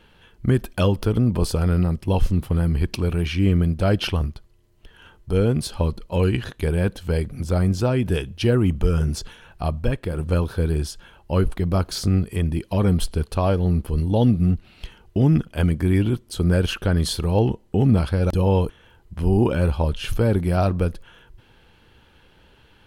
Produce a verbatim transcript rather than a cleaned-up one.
Mit Eltern, was einen entlaufen von einem Hitler-Regime in Deutschland. Burns hat euch gerät wegen sein Seide, Jerry Burns, ein Bäcker, welcher ist aufgewachsen in die ärmsten Teilen von London und emigriert zunächst in Israel und nachher da, wo er hat schwer gearbeitet